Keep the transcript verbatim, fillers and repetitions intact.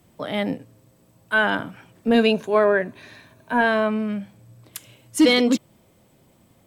and uh, moving forward. Um, so then,